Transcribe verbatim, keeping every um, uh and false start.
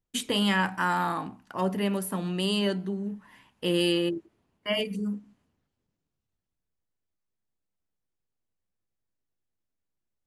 Tem a, a, a outra emoção, medo, é, tédio.